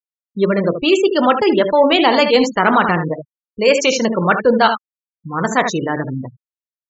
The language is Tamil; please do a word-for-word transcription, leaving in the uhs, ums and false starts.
இவனுங்க பிசிக்கு மட்டும் எப்பவுமே நல்ல கேம்ஸ் தரமாட்டானுங்க, பிளே ஸ்டேஷனுக்கு மட்டும்தான். மனசாட்சி இல்லாதவங்க.